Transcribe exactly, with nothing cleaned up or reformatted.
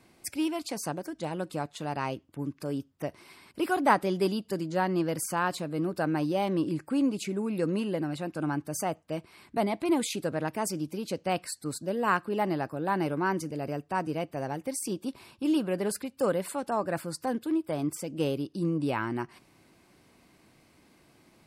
Scriverci a sabatogiallo chiocciola rai punto it. Ricordate il delitto di Gianni Versace avvenuto a Miami il quindici luglio millenovecentonovantasette? Bene, è appena uscito per la casa editrice Textus dell'Aquila, nella collana I romanzi della realtà diretta da Walter Siti, il libro dello scrittore e fotografo statunitense Gary Indiana.